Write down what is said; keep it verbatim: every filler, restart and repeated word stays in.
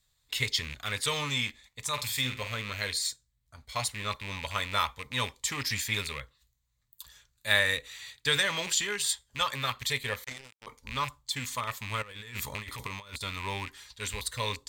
kitchen, and it's only it's not the field behind my house, and possibly not the one behind that, but you know, two or three fields away. Uh, they're there most years, not in that particular field, but not too far from where I live, only a couple of miles down the road. There's what's called